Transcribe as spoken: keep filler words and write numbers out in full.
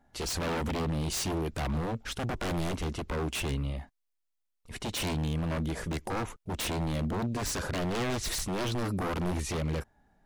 те свое время и силы тому, чтобы понять эти поучения. В течение многих веков учение Будды сохранилось в снежных горных землях.